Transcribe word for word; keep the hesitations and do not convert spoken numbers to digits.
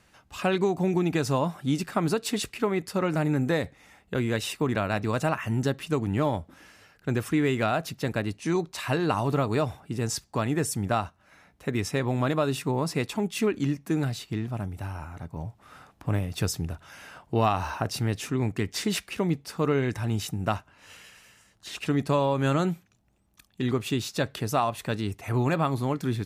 팔구공구 님께서 이직하면서 칠십 킬로미터를 다니는데 여기가 시골이라 라디오가 잘 안 잡히더군요. 그런데 프리웨이가 직장까지 쭉 잘 나오더라고요. 이젠 습관이 됐습니다. 테디 새해 복 많이 받으시고 새해 청취율 일 등 하시길 바랍니다. 라고 보내주셨습니다. 와, 아침에 출근길 칠십 킬로미터를 다니신다. 칠십 킬로미터면은 일곱 시에 시작해서 아홉 시까지 대부분의 방송을 들으실